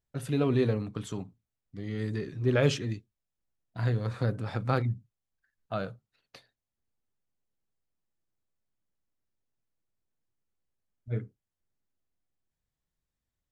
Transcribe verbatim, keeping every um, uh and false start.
ألف ليلة وليلة لأم كلثوم. دي, دي, دي العشق دي. أيوه بجد بحبها جدا. أيوه. أيوه.